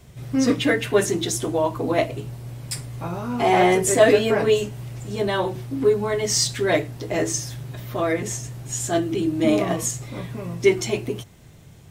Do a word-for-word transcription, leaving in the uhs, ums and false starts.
Hmm. So church wasn't just a walk away. Oh, and so you, we, you know, we weren't as strict as far as Sunday Mass. Mm-hmm. Did take the